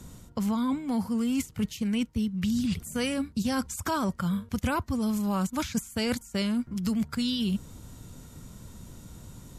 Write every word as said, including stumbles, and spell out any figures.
вам могли спричинити біль. Це як скалка потрапила в вас, в ваше серце, в думки.